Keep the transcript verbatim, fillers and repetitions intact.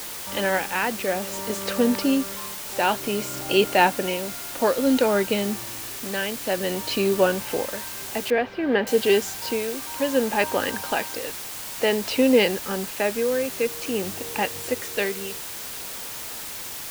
and our address is twenty Southeast eighth Avenue, Portland, Oregon nine seven two one four. Address your messages to Prison Pipeline Collective. Then tune in on February fifteenth at six thirty